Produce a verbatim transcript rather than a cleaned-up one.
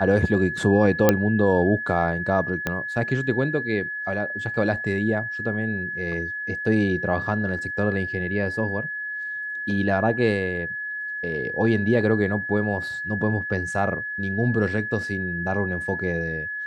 Claro, es lo que supongo que todo el mundo busca en cada proyecto, ¿no? Sabes que yo te cuento que, habla- ya que hablaste de I A, yo también eh, estoy trabajando en el sector de la ingeniería de software y la verdad que eh, hoy en día creo que no podemos, no podemos pensar ningún proyecto sin darle un enfoque